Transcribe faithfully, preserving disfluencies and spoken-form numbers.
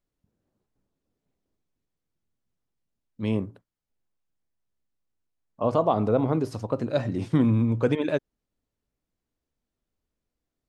مين؟ اه طبعا، ده ده مهندس صفقات الاهلي من قديم الازل.